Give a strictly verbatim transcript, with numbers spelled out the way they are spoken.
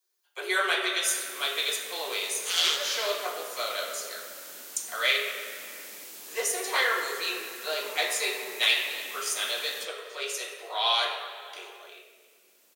But here are my biggest, my biggest pullaways. I'm going to show a couple photos here. All right? This entire movie, like, I'd say ninety percent of it took place in broad